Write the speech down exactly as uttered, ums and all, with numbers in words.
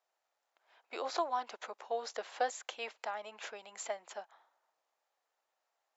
We also want to propose the first cave dining training center.